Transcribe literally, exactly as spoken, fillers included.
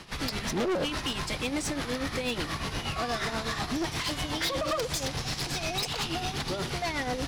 It's not creepy, it's an innocent little thing. Oh no, no, no. It's an innocent man.